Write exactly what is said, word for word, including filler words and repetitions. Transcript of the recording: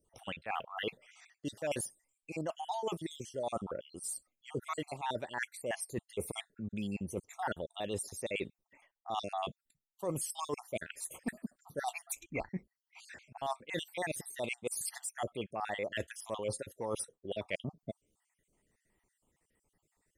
point out, right? Because in all of these genres, you're going to have access to different means of travel. That is to say, uh, from slow to fast. Right? Yeah. Um, in a fantasy setting, this is constructed by, at the slowest, of course, walking.